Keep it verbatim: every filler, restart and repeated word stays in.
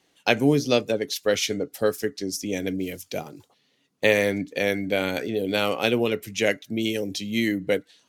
I've always loved that expression that perfect is the enemy of done. And, and uh, you know, now I don't want to project me onto you, but